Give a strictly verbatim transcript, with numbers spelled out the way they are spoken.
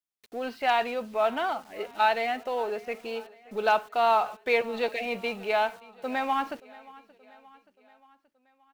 school से आ रही हो ब- ना, आ रहे हैं तो जैसे कि गुलाब का पेड़ मुझे कहीं दिख गया, तो मैं वहां से